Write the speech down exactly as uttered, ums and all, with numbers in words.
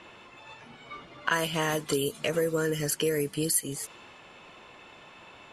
I had the Everyone Has Gary Busey's.